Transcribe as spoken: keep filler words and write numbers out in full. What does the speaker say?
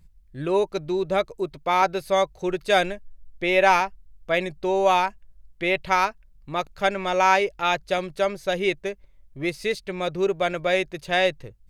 लोक दूधक उत्पादसँ खुरचन, पेड़ा, पानितोआ, पेठा, मक्खन मलाइ आ चमचम सहित विशिष्ट मधुर बनबैत छथि।